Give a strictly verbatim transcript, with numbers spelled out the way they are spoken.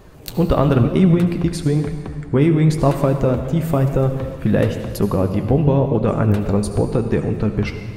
Unter anderem A-Wing, X-Wing, Y-Wing, Starfighter, T-Fighter, vielleicht sogar die Bomber oder einen Transporter, der unter